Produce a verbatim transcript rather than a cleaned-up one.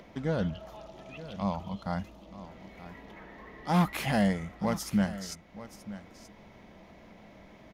Pretty good. Pretty good. Oh, okay. Oh, okay. Okay, what's okay. next? What's next?